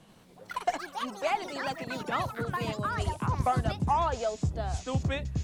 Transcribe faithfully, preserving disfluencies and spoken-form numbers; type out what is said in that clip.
You better be lucky you don't move in with me. I'll burn up all your stuff. Stupid.